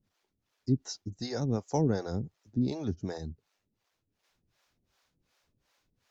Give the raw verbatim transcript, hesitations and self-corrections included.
It's the other foreigner, the Englishman.